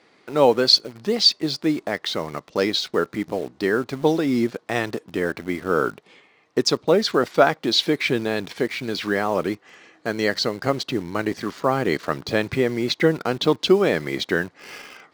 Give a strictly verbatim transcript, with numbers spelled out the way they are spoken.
No, this, this is the X Zone, a place where people dare to believe and dare to be heard. It's a place where fact is fiction and fiction is reality, and the X Zone comes to you Monday through Friday from ten p m Eastern until two a m Eastern.